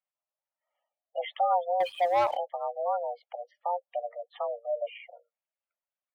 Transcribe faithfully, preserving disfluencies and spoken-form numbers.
И что важнее всего, им помогло нас предстать перед лицом будущего.